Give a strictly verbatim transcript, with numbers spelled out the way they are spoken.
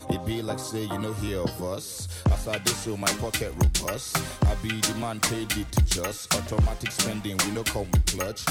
It be like say you know hear of us. As I do so my pocket robust. I be the man paid it to just automatic spending, we no come with clutch.